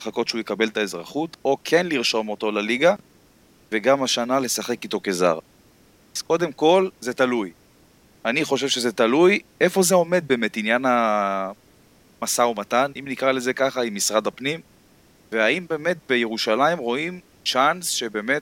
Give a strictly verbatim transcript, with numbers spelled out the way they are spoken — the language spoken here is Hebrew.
לחכות שהוא יקבל את האזרחות, או כן לרשום אותו לליגה, וגם השנה לשחק איתו כזר. אז קודם כל, זה תלוי. אני חושב שזה תלוי, איפה זה עומד באמת עניין המשא ומתן, אם נקרא לזה ככה, עם משרד הפנים, והאם באמת בירושלים רואים צ'אנס שבאמת